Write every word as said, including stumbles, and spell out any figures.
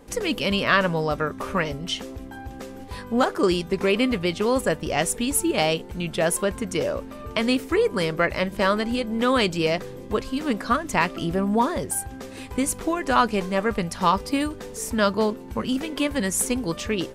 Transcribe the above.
to make any animal lover cringe. Luckily, the great individuals at the S P C A knew just what to do, and they freed Lambert and found that he had no idea what human contact even was. This poor dog had never been talked to, snuggled, or even given a single treat.